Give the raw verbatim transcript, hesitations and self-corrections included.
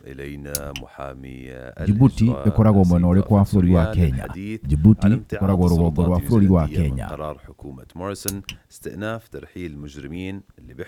Djibouti ikoragwo mwena uriko wa bũrũri wa Kenya. Djibouti ikoragwo rũgongo rwa bũrũri wa Kenya.